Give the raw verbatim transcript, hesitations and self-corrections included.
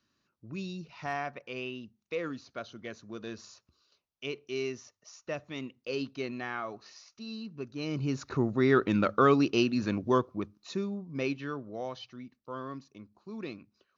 We have a very special guest with us. It is Stephen Akin. Now, Steve began his career in the early eighties and worked with two major Wall Street firms, including